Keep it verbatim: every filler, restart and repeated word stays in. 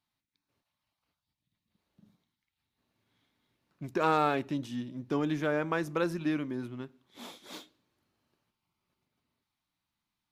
Ent- Ah, entendi. Então ele já é mais brasileiro mesmo, né?